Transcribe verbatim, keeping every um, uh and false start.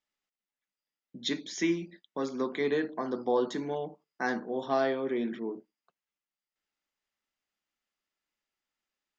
Gypsy was located on the Baltimore and Ohio Railroad.